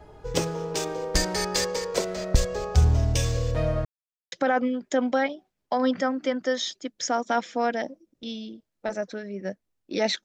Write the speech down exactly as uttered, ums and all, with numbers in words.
Parado também, ou então tentas tipo saltar fora e vais à tua vida. E acho que